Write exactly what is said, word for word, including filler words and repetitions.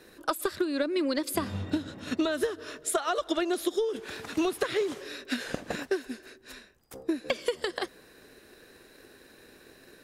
الصخر يرمم نفسه. ماذا؟ سأعلق بين الصخور، مستحيل.